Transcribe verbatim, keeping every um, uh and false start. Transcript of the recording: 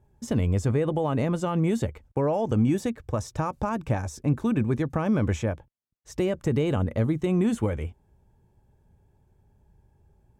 Listening is available on Amazon Music for all the music plus top podcasts included with your Prime membership. Stay up to date on everything newsworthy